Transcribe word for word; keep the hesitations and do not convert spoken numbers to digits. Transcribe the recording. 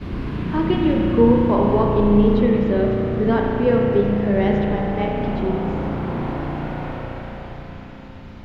How can you go for a walk in nature reserve without fear of being harassed by pack pigeons?